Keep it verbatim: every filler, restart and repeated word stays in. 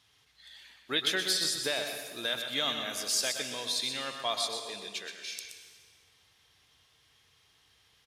Richard's death left Young as the second most senior apostle in the church.